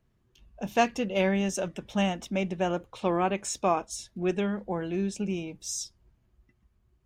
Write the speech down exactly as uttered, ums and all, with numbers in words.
Affected areas of the plant may develop chlorotic spots, wither or lose leaves.